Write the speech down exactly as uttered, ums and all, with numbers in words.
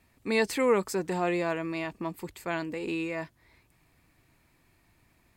Men jag tror också att det har att göra med att man fortfarande är